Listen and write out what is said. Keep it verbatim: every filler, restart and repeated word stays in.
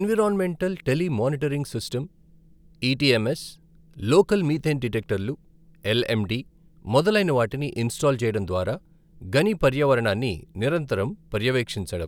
Environmental tele monitoring system, ETMS, local methane డిటెక్టర్లు, LMD మొదలైన వాటిని install చేయడం ద్వారా గని పర్యావరణాన్ని నిరంతరం పర్యవేక్షించడం.